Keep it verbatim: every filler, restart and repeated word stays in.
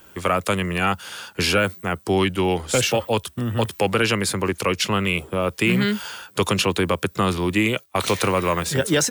vrátane mňa, že pôjdu spo, od, mm-hmm. od pobrežia, my sme boli trojčlenný tým, mm-hmm. dokončilo to iba pätnásť ľudí a to trvá dva mesiace. Ja, ja si